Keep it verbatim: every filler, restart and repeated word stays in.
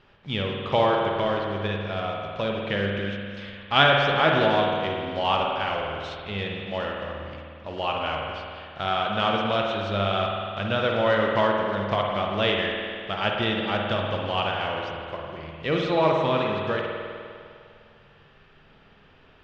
you know, card the cards with it, uh, the playable characters. I I logged a lot of hours in Mario Kart Wii, a lot of hours. Uh, not as much as uh, another Mario Kart that we're going to talk about later, but I did. I dumped a lot of hours in the Kart Wii. It was a lot of fun. It was great.